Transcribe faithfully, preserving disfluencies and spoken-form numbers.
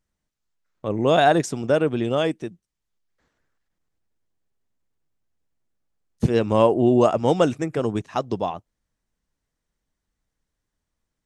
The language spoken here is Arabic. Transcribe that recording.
والله اليكس مدرب اليونايتد. في ما هو ما هما الاثنين كانوا بيتحدوا بعض.